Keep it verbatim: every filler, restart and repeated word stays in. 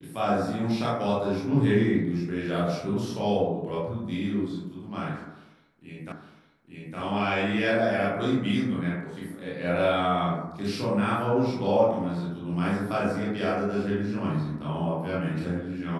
que faziam chacotas no rei, dos beijados pelo sol, do próprio Deus e tudo mais. Então, então aí era, era proibido, né? Porque era, questionava os dogmas e tudo mais e fazia piada das religiões. Então, obviamente, a religião